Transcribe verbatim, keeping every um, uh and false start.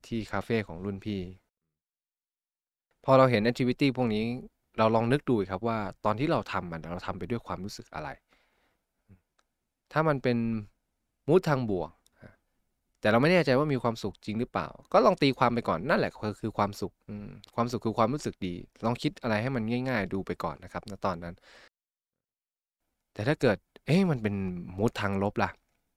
ที่คาเฟ่ของรุ่นพี่พอเราเห็นแอคทิวิตี้พวกนี้เราลองนึกดูครับว่าตอนที่เราทำมันเราทำไปด้วยความรู้สึกอะไรถ้ามันเป็นมูดทางบวกแต่เราไม่แน่ใจว่ามีความสุขจริงหรือเปล่าก็ลองตีความไปก่อนนั่นแหละคือความสุขความสุขคือความรู้สึกดีลองคิดอะไรให้มันง่ายๆดูไปก่อนนะครับณตอนนั้นแต่ถ้าเกิดเอ๊ะมันเป็นมูดทางลบล่ะ